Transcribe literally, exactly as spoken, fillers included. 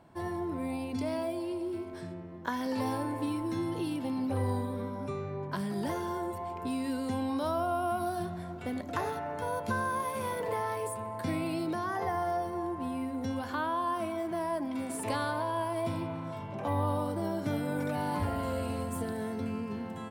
Every day I love you even more. I love you more than apple pie and ice cream. I love you higher than the sky or the